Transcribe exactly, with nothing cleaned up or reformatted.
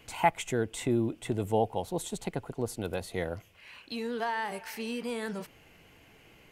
texture to, to the vocals. Let's just take a quick listen to this here. You like feeding the